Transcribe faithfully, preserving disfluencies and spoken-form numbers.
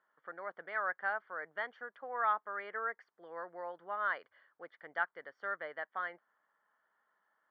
For North America, for adventure tour operator Explore Worldwide, which conducted a survey that finds